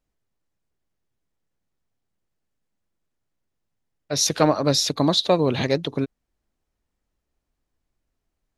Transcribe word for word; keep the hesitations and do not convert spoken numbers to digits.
بس كم بس كماستر والحاجات دي كلها.